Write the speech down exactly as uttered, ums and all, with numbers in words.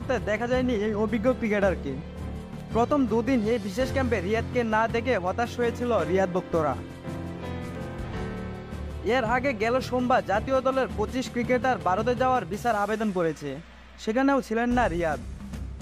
দেখা যায়নি এই অভিজ্ঞ ক্রিকেটারকে। প্রথম দুদিন এই বিশেষ ক্যাম্পে রিয়াদকে না দেখে হতাশ হয়েছিল রিয়াদ ভক্তরা। এর আগে গেল সোমবার জাতীয় দলের পঁচিশ ক্রিকেটার ভারতে যাওয়ার ভিসার আবেদন করেছে, সেখানেও ছিলেন না রিয়াদ।